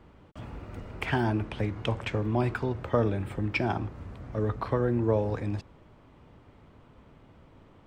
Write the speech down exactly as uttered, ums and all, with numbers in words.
Caan played Doctor Michael Perlin from Jam, a recurring role in the